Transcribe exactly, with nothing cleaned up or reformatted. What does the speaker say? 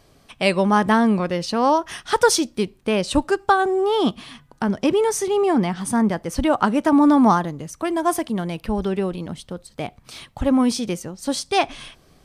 えごま団子でしょ。ハトシって言って食パンにあのエビのすり身をね挟んであって、それを揚げたものもあるんです。これ長崎のね郷土料理の一つで、これも美味しいですよ。そして